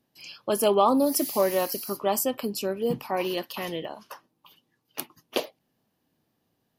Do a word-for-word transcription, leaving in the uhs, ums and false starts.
was a well-known supporter of the Progressive Conservative Party of Canada.